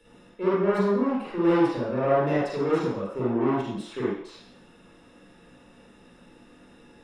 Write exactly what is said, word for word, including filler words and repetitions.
It was a week later that I met Elizabeth in Regent Street.